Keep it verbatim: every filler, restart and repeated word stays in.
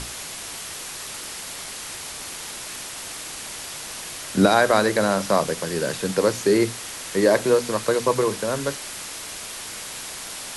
لا عيب عليك، انا هساعدك ما تقلقش انت، بس ايه، هي اكل بس محتاجه صبر واهتمام بس.